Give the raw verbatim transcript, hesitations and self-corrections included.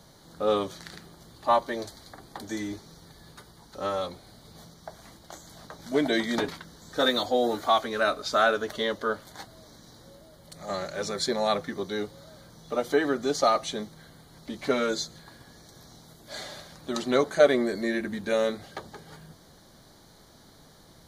of popping the um, window unit, cutting a hole and popping it out the side of the camper, uh, as I've seen a lot of people do. But I favored this option because there was no cutting that needed to be done